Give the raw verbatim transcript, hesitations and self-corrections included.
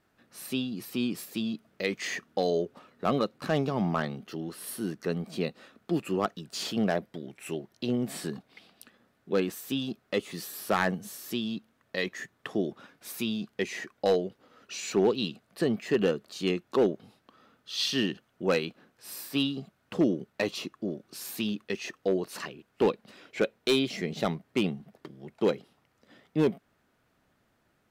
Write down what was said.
C C C H O， 然而碳要满足四根键，不足要以氢来补足，因此为 C H 三 C H 二 C H O， 所以正确的结构是为 C 二 H 五 C H O 才对，所以 A 选项并不对，因为